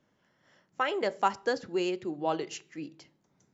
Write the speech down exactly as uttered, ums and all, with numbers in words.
find the fastest way to Wallich Street